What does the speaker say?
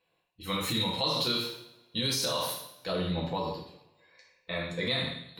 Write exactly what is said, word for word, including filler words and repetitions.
If you want to feel more positive, you yourself gotta be more positive. And again,